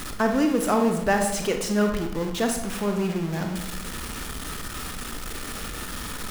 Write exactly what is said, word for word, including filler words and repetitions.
I believe it's always best to get to know people just before leaving them.